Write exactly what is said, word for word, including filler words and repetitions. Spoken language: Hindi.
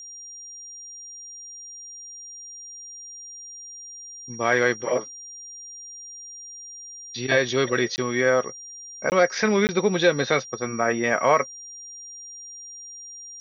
भाई भाई बहुत। जी आई जो बड़ी अच्छी मूवी है। और एक्शन मूवीज देखो मुझे हमेशा से पसंद आई है। और